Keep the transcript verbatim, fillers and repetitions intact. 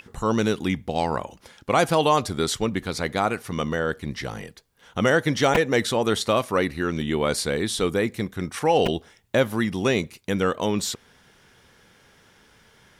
permanently borrow. But I've held on to this one because I got it from American Giant. American Giant makes all their stuff right here in the U S A, so they can control every link in their own site.